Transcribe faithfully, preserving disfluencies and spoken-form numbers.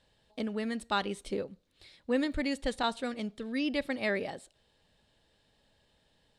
in women's bodies too. Women produce testosterone in three different areas.